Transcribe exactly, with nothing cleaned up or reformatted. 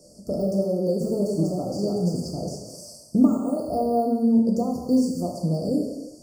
De, de leeftijd. Ja, ja. Maar um, daar is wat mee.